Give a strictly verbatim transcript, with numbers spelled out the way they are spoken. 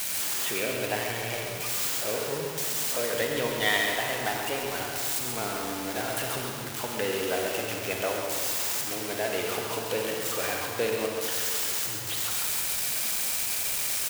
Chủ yếu người ta hay ở ơi ở đấy nhiều nhà người ta hay bán kem mà nhưng mà người ta sẽ không không để là, là kem Tràng Tiền đâu, nên người ta để không không tên đấy, cửa hàng không tên luôn.